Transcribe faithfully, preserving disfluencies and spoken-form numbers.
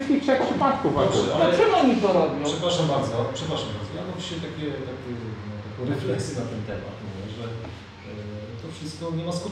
wszystkich trzech przypadków akurat. Ale czemu oni to robią? Przepraszam bardzo, przepraszam bardzo. Ja mam dzisiaj takie, takie, taką refleksję na ten temat, mówię, że to wszystko nie ma skutku.